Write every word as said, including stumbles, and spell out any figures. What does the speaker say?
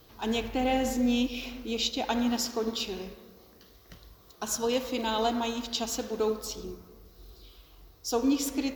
A některé z nich ještě ani neskončily. A svoje finále mají v čase budoucím. Jsou v nich skryté